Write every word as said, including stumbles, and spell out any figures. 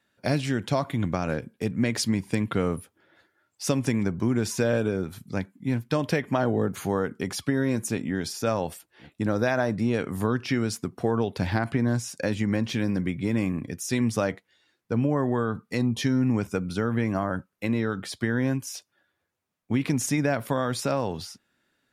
As you're talking about it, it makes me think of something the Buddha said of like, you know, don't take my word for it, experience it yourself. You know, that idea, virtue is the portal to happiness. As you mentioned in the beginning, it seems like the more we're in tune with observing our inner experience, we can see that for ourselves.